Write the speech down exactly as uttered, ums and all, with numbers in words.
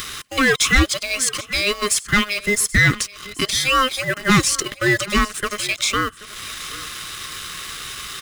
Where tragedies can name this pony this out, ensure you rest and build again for the future.